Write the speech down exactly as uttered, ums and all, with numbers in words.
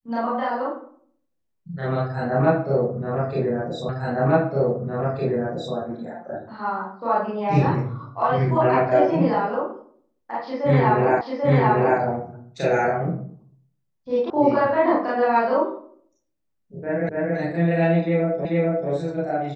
नमक डालो। नमक हाँ नमक तो नमक के बिना तो स्वाद हाँ नमक तो नमक के बिना तो स्वाद नहीं आता। हाँ स्वाद ही नहीं ठीक आएगा। है। और इसको हम्म नमक अच्छे डाल से दिया। मिला लो। अच्छे से हम्म मिला लो, मिला अच्छे से हम्म मिला लो। मिला रहा हूँ चला रहा हूँ। ठीक है, जी। कुकर का ढक्कन लगा दो। कुकर में ढक्कन लगाने के लिए वह प्रोसेस बता दीजिए।